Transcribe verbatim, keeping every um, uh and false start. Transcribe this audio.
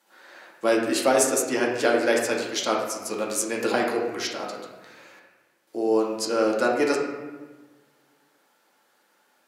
Weil ich weiß, dass die halt nicht alle gleichzeitig gestartet sind, sondern die sind in drei Gruppen gestartet. Und äh, dann geht das